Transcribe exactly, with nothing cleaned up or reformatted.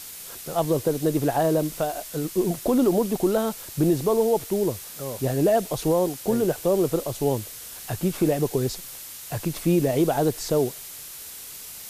من افضل ثالث نادي في العالم، فكل الامور دي كلها بالنسبه له هو بطوله. أوه. يعني لاعب اسوان كل أيوه. الاحترام لفريق اسوان، اكيد في لعيبه كويسه، اكيد في لعيبه عايزه تتسوق،